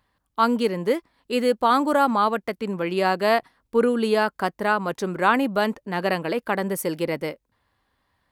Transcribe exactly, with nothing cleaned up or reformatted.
அங்கிருந்து இது பாங்குரா மாவட்டத்தின் வழியாக புருலியா, கத்ரா மற்றும் ராணிபந்த் நகரங்களைக் கடந்து செல்கிறது.